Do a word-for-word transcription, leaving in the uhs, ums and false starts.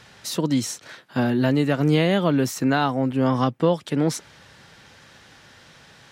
sur dix. Euh, l'année dernière, le Sénat a rendu un rapport qui annonce